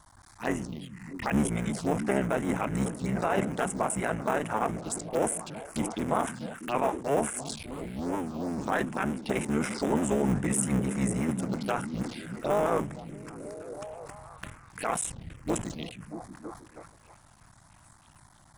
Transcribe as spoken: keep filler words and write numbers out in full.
Also, kann ich mir nicht vorstellen, weil die haben nicht viel Wald. Das, was sie an Wald haben, ist oft, nicht immer, aber oft waldbrandtechnisch schon so ein bisschen diffizil zu betrachten. Äh, das wusste ich nicht.